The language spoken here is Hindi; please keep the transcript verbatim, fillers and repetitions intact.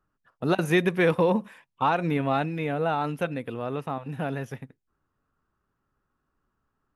मतलब जिद पे हो, हार नहीं माननी है, मतलब आंसर निकलवा लो सामने वाले से।